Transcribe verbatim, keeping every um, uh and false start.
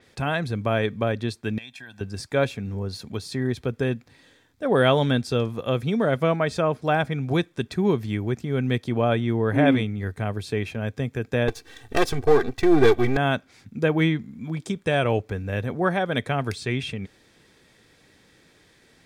times, and by, by just the nature of the discussion was, was serious, but that there were elements of, of humor. I found myself laughing with the two of you, with you and Mickey, while you were mm. having your conversation. I think that that's, that's important too, that we not that we we keep that open, that we're having a conversation.